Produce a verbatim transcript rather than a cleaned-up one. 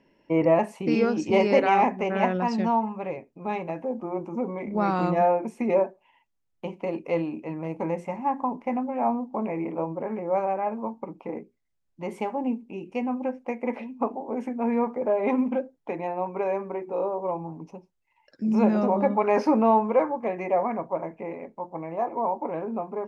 Era Sí o así, y sí él era tenía, una tenía hasta el relación. nombre, imagínate tú, entonces mi, mi Wow. cuñado decía, este, el, el, el médico le decía, ah, ¿con qué nombre le vamos a poner? Y el hombre le iba a dar algo porque decía, bueno, ¿y, y qué nombre usted cree que le vamos a poner? Si nos dijo que era hembra, tenía nombre de hembra y todo, broma, muchas. Entonces le tuvo que No. poner su nombre porque él dirá, bueno, ¿para qué? Por ponerle algo, vamos a poner el nombre